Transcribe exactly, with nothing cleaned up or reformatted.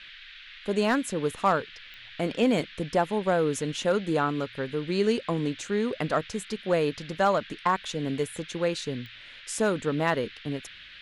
For the answer was heart, and in it the devil rose and showed the onlooker the really only true and artistic way to develop the action in this situation, so dramatic in its